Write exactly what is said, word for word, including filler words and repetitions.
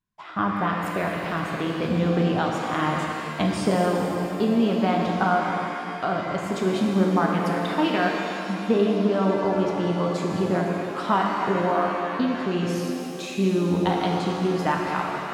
have that spare capacity that nobody else has. And so in the event of a, a situation where markets are tighter, they will always be able to either cut or increase to uh, and to use that power.